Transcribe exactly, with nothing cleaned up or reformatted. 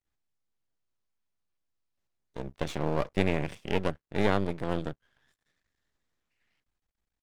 انت شوقتني يا اخي، ايه ده؟ ايه يا عم الجمال ده؟